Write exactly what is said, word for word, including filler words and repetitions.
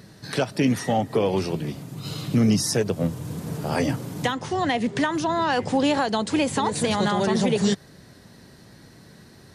Clarté une fois encore aujourd'hui. Nous n'y céderons rien. D'un coup, on a vu plein de gens courir dans tous les sens et on a entendu les coups.